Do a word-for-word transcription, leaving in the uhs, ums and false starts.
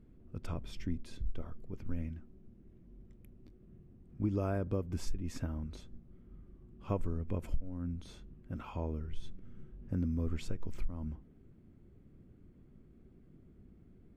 atop streets dark with rain. We lie above the city sounds, hover above horns and hollers and the motorcycle thrum.